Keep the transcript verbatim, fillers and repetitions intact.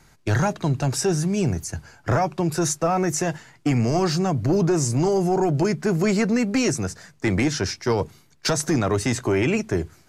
І раптом там все зміниться, раптом це станеться, і можна буде знову робити вигідний бізнес. Тим більше, що частина російської еліти